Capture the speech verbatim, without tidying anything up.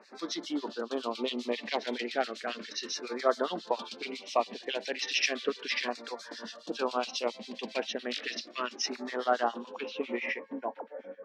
positivo perlomeno nel mercato americano, che anche se se lo ricordano un po', quindi il fatto che l'Atari seicento e ottocento potevano essere appunto parzialmente espansi nella RAM, questo invece no.